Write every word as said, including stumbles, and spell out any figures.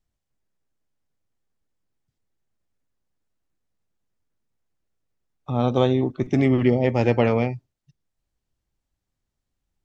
हाँ तो भाई वो कितनी वीडियो है भरे पड़े हुए हैं।